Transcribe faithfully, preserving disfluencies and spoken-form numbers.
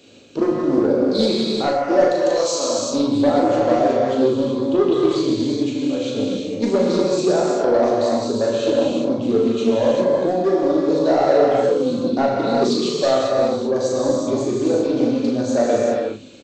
procura ir até a população em vários bairros, levando todos os serviços que nós temos. E vamos iniciar o Largo São Sebastião, no dia vinte e nove, com demandas da área de família. Abrir esse espaço para a população, receber atendimento nessa área